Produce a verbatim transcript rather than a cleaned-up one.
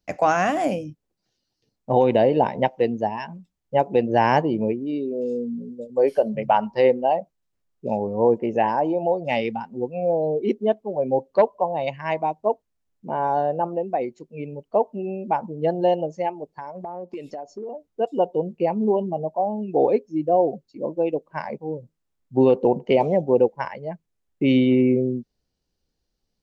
Mẹ quá ấy. Thôi đấy, lại nhắc đến giá, nhắc đến giá thì mới mới cần phải bàn thêm đấy. Rồi ôi, cái giá ấy, mỗi ngày bạn uống ờ, ít nhất cũng phải một cốc, có ngày hai ba cốc, mà năm đến bảy chục nghìn một cốc. Bạn thì nhân lên là xem một tháng bao nhiêu tiền trà sữa, rất là tốn kém luôn, mà nó có bổ ích gì đâu, chỉ có gây độc hại thôi. Vừa tốn kém nhá, vừa độc hại nhá. Thì